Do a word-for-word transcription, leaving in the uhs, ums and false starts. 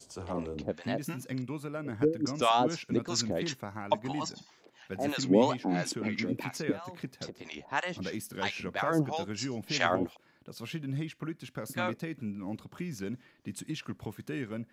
zu handeln. Mindestens eng Doselaine hätte ganz ruhig in das Fehlverhalten gelesen, weil sie viel mehr identifizierte Kriterien hatten. An der österreichischen Presse gibt die Regierung viel auf, dass verschiedene politisch Personalitäten und Entreprisen, die zu Ischgl profitieren,